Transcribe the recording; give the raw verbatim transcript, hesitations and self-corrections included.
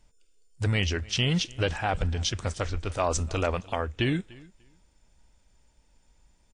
The major change that happened in Ship Constructor two thousand eleven R two